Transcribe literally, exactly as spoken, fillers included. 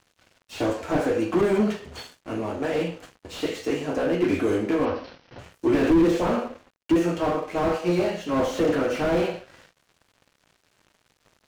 self perfectly groomed, unlike me, at sixty, I don't need to be groomed, do I? We're going to do this one, different type of plug here, it's not a synchro chain.